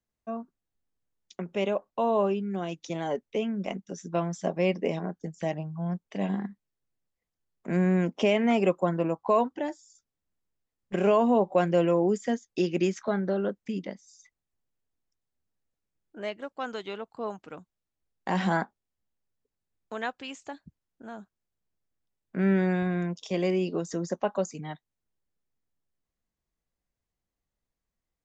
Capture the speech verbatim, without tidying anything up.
Pero hoy no hay quien la detenga, entonces vamos a ver, déjame pensar en otra. Mm, ¿qué es negro cuando lo compras? Rojo cuando lo usas y gris cuando lo tiras. Negro cuando yo lo compro. Ajá. ¿Una pista? No. Mm, ¿qué le digo? Se usa para cocinar.